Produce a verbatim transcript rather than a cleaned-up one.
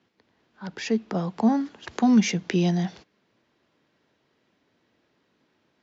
обшить балкон с помощью пены